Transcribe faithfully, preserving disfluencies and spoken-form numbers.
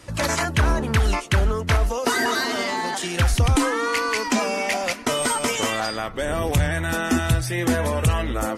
Quer sentar em mim, eu nunca vou sentar. Vou tirar só a roupa. Toda la veo buena, si ve borrón la